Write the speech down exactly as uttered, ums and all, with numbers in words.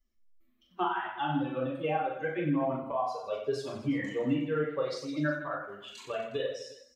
Hi, I'm Lou, and if you have a dripping Moen faucet like this one here, you'll need to replace the inner cartridge like this.